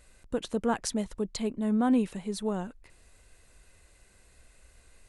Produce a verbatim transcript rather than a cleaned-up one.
But the blacksmith would take no money for his work.